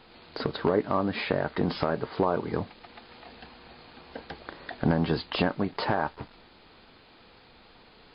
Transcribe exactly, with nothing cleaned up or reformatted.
So it's right on the shaft inside the flywheel. And then just gently tap